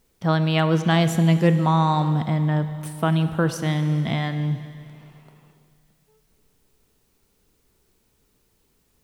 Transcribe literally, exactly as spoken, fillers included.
telling me I was nice and a good mom and a funny person, and